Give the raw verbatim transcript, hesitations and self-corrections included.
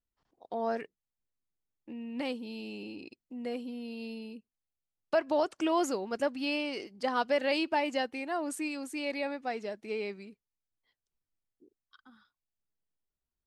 और नहीं, नहीं, पर बहुत क्लोज हो, मतलब ये जहाँ पे रई पाई जाती है ना, उसी उसी एरिया में पाई जाती है ये भी।